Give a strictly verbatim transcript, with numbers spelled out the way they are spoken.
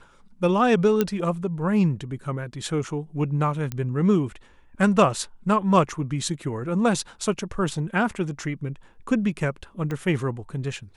the liability of the brain to become antisocial would not have been removed, and thus not much would be secured unless such a person after the treatment could be kept under favorable conditions.